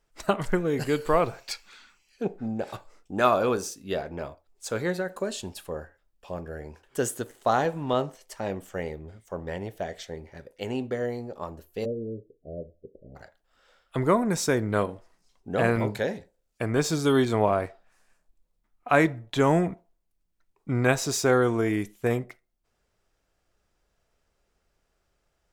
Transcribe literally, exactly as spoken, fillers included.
not really a good product. no, no, it was, yeah, no. So here's our questions for pondering. Does the five-month time frame for manufacturing have any bearing on the failures of the product? I'm going to say no. No, and, okay. And this is the reason why. I don't necessarily think